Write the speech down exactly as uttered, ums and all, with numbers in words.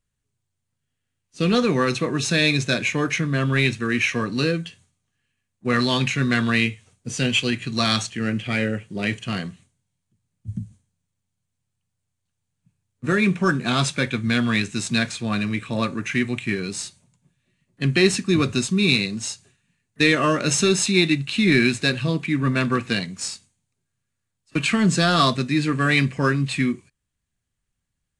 So in other words, what we're saying is that short-term memory is very short-lived, where long-term memory essentially could last your entire lifetime. A very important aspect of memory is this next one, and we call it retrieval cues. And basically what this means, they are associated cues that help you remember things. So it turns out that these are very important to